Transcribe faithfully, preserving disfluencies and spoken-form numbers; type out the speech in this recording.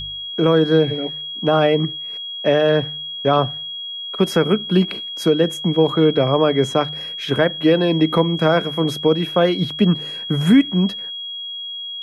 Leute, ja. nein. Äh, ja, kurzer Rückblick zur letzten Woche. Da haben wir gesagt, schreibt gerne in die Kommentare von Spotify. Ich bin wütend